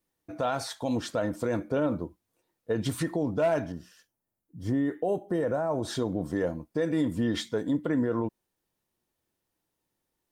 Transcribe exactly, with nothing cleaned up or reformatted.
enfrentasse, como está enfrentando, é, dificuldades de operar o seu governo, tendo em vista, em primeiro lugar,